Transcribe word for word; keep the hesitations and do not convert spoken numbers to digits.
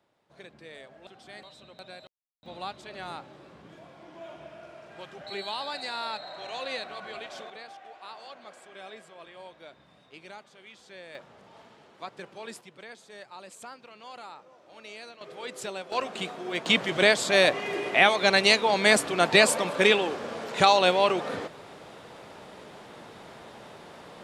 Pokrete, ulazučenje, došlo do kada je do povlačenja, kod uplivavanja, Koroli je dobio ličnu grešku, a odmah su realizovali ovog igrača više vaterpolisti Breše. Alessandro Nora, on je jedan od dvojice levorukih u ekipi Breše. Evo ga na njegovom mestu na desnom krilu kao levoruk.